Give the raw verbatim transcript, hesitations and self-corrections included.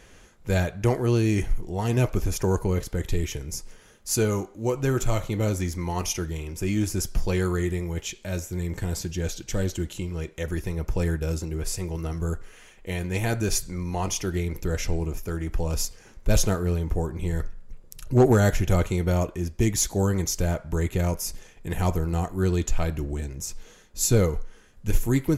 that don't really line up with historical expectations. So what they were talking about is these monster games. They use this player rating, which, as the name kind of suggests, it tries to accumulate everything a player does into a single number. And they had this monster game threshold of thirty plus. That's not really important here. What we're actually talking about is big scoring and stat breakouts and how they're not really tied to wins. So the frequency